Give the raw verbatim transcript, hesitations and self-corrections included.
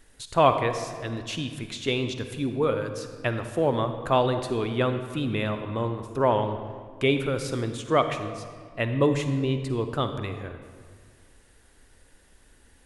Tarkus and the chief exchanged a few words, and the former, calling to a young female among the throng, gave her some instructions and motioned me to accompany her.